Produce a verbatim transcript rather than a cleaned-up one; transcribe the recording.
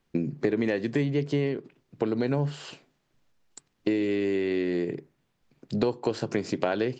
Pero mira, yo te diría que por lo menos eh, dos cosas principales